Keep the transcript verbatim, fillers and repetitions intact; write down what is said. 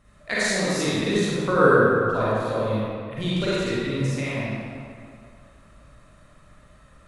"Excellency, it is superb," replied the Scullion, and he placed it in his hand.